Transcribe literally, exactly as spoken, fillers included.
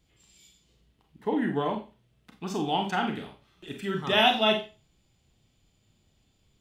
I told you, bro. That's a long time ago. If your huh. dad, like,